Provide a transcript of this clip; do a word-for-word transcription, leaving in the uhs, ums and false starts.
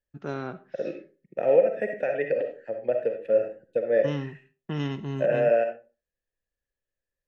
انت. هو انا ضحكت عليه عامة فتمام. امم امم امم آه